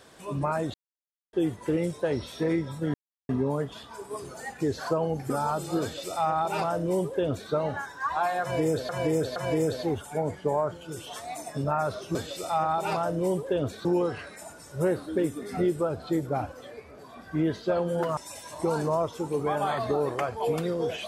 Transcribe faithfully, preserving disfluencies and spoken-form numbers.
mais tem trinta e seis milhões que são dados à manutenção desse, desse, desses consórcios nas a manutenção respectivas cidades. Isso é uma que o nosso governador Ratinho